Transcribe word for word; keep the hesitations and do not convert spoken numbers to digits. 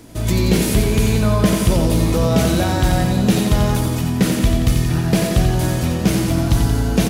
Fino in fondo all'anima.